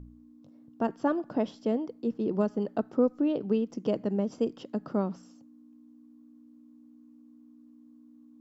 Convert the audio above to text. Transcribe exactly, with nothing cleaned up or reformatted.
but some questioned if it was an appropriate way to get the message across